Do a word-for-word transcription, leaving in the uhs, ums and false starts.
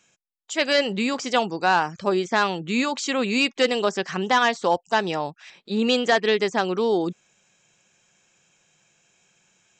최근 뉴욕시 정부가 더 이상 뉴욕시로 유입되는 것을 감당할 수 없다며 이민자들을 대상으로